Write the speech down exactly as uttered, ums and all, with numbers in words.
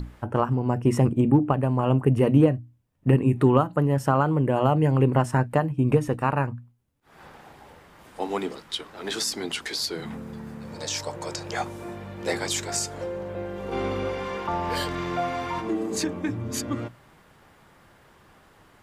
telah memaki sang ibu pada malam kejadian. Dan itulah penyesalan mendalam yang Lim rasakan hingga sekarang. 어머니 맞죠? 아니셨으면 좋겠어요. 내가 죽었거든요. 내가 죽였어요.